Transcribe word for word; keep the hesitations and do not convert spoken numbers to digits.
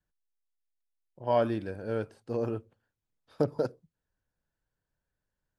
Haliyle evet doğru.